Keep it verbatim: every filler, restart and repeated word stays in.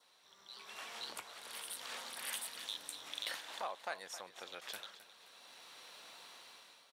O, tanie są te rzeczy.